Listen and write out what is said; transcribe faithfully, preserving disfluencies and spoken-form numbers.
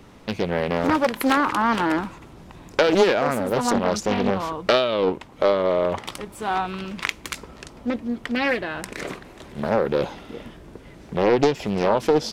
Thinking right now. No, but it's not Anna. Oh yeah, Anna. That's the one I was thinking of. Oh, uh. It's um, M Merida. Merida. Yeah. Merida from The Office.